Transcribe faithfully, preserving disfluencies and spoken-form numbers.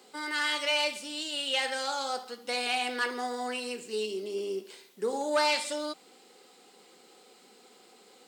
Una gresia tutte marmoni fini, due su